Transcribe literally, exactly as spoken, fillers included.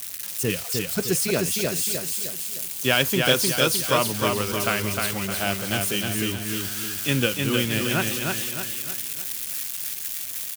To, to put the C on the sheet. Yeah, I think yeah, that's I think that's, that's probably, probably where the timing is going to happen if they do end up doing it. And I, and I, and I,